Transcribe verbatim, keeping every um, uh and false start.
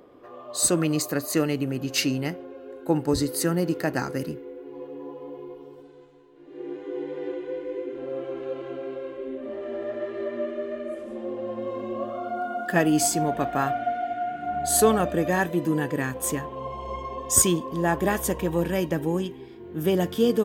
somministrazione di medicine, composizione di cadaveri. Carissimo papà, sono a pregarvi d'una grazia. Sì, la grazia che vorrei da voi ve la chiedo